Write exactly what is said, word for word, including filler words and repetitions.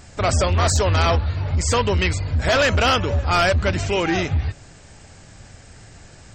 Atração nacional em São Domingos, relembrando a época de Flori.